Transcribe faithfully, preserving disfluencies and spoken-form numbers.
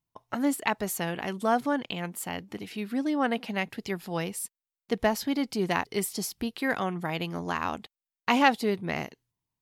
On this episode, I love when Anne said that if you really want to connect with your voice, the best way to do that is to speak your own writing aloud. I have to admit,